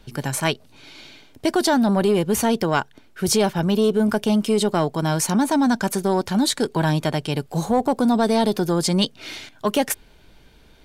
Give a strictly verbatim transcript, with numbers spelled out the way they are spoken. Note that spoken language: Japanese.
ください。ペコちゃんの森ウェブサイトは、富士屋ファミリー文化研究所が行う様々な活動を楽しくご覧いただけるご報告の場であると同時に、お客